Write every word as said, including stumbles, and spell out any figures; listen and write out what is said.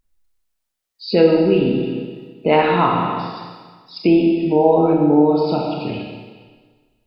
So we, their hearts, speak more and more softly.